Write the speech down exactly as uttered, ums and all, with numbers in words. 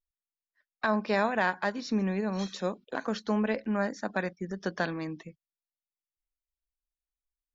Aunque ahora ha disminuido mucho, la costumbre no ha desaparecido totalmente.